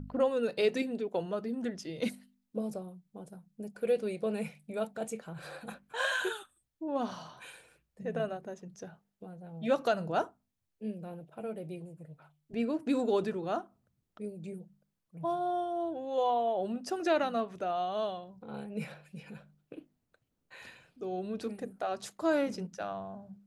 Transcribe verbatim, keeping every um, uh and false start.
그러면 애도 힘들고 엄마도 힘들지. 맞아, 맞아. 근데 그래도 이번에 유학까지 가. 우와, 음, 대단하다, 진짜. 맞아, 맞아. 유학 가는 거야? 응, 나는 팔월에 미국으로 가. 미국? 미국 어디로 가? 미국 뉴욕으로 아, 가. 우와, 엄청 잘하나 보다. 아니야, 아니야. 너무 그래서, 좋겠다. 축하해, 음, 진짜.